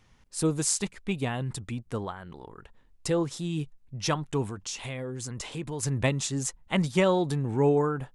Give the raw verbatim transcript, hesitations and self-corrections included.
So the stick began to beat the landlord, till he jumped over chairs and tables and benches, and yelled and roared.